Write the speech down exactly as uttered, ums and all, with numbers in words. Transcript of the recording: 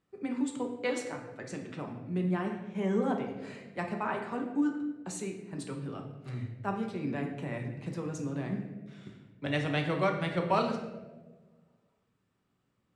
Min hustru elsker for eksempel Klovn, men jeg hader det. Jeg kan bare ikke holde ud og se hans dumheder. Mm. Der er virkelig en, der ikke kan, kan tåle sådan noget der, ikke? Men altså, man kan jo godt, man kan jo bolde